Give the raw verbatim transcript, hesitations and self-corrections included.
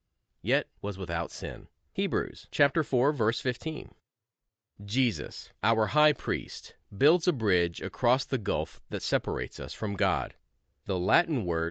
yet was without sin. Hebrews chapter four verse fifteen. Jesus, our High Priest, builds a bridge across the gulf that separates us from God. The Latin word